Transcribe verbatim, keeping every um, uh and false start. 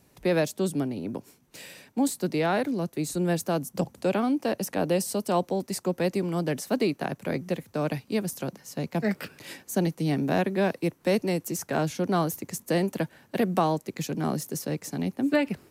pievērst uzmanību. Mūsu studijā ir Latvijas Universitātes doktorante, S K D S sociālo politisko pētījumu nodaļas vadītāja, projekta direktore Ieva Strode. Sveika. Sveika. Sanita Jemberga ir pētnieciskā žurnālistikas centra Rebaltika žurnāliste. Sveika, Sanita. Sveika.